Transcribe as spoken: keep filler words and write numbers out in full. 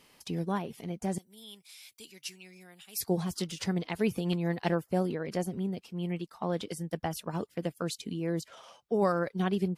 to your life. And it doesn't mean that your junior year in high school has to determine everything and you're an utter failure. It doesn't mean that community college isn't the best route for the first two years or not even